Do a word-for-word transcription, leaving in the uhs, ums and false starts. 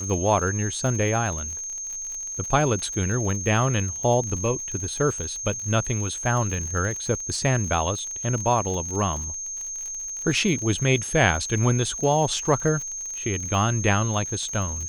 of the water near Sunday Island. The pilot schooner went down and hauled the boat to the surface, but nothing was found in her except the sand ballast and a bottle of rum. Her sheet was made fast, and when the squall struck her, she had gone down like a stone.